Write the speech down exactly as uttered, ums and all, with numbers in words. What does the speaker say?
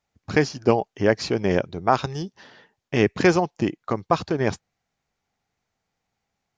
président et actionnaire de Marny, est présenté comme partenaire